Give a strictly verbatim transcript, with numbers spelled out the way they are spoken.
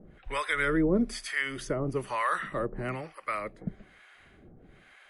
Welcome everyone to Sounds of Horror, our panel about